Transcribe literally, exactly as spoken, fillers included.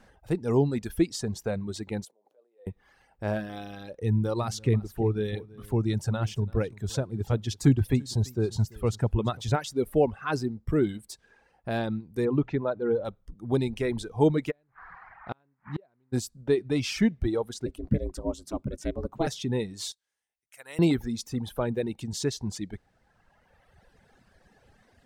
I think their only defeat since then was against Montpellier uh, in the last game before the before the international break. Because certainly they've had just two defeats since the since the first couple of matches. Actually, their form has improved. Um, they're looking like they're uh, winning games at home again. And yeah, I mean, they they should be obviously competing towards the top of the table. The question is, can any of these teams find any consistency?